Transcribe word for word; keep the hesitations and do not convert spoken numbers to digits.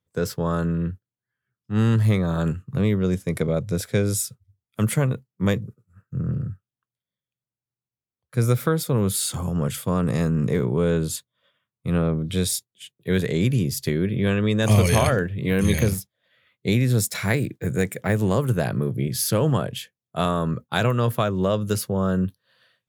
This one. Mm, hang on. Let me really think about this because I'm trying to... my. Mm, because the first one was so much fun and it was, you know, just... It was eighties, dude. You know what I mean? That's oh, what's yeah. hard. You know what I mean? Because yeah. eighties was tight. Like, I loved that movie so much. Um, I don't know if I love this one